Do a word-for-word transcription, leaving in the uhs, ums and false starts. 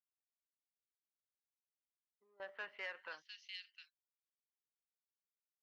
Eso es cierto.